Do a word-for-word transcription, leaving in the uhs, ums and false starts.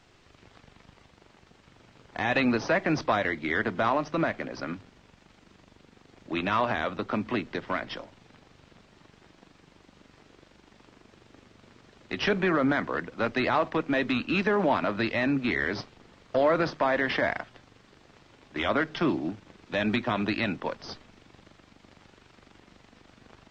Adding the second spider gear to balance the mechanism, we now have the complete differential. It should be remembered that the output may be either one of the end gears or the spider shaft. The other two then become the inputs.